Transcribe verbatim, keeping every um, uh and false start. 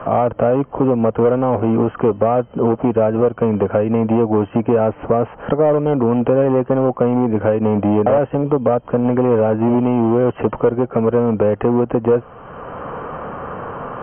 आठ तारीख को जो मतगणना हुई उसके बाद ओपी राजभर कहीं दिखाई नहीं दिए। घोसी के आसपास सरकार उन्हें ढूंढते रहे लेकिन वो कहीं भी दिखाई नहीं दिए। दारा सिंह तो बात करने के लिए राजी भी नहीं हुए और छिप करके कमरे में बैठे हुए थे। जैसे